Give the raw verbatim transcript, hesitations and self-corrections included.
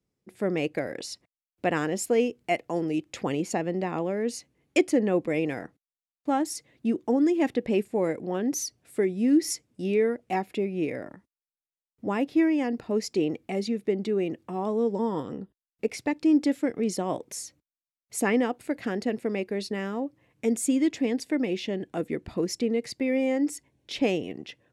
for makers. But honestly, at only twenty-seven dollars, it's a no-brainer. Plus, you only have to pay for it once for use year after year. Why carry on posting as you've been doing all along, expecting different results? Sign up for Content for Makers now and see the transformation of your posting experience change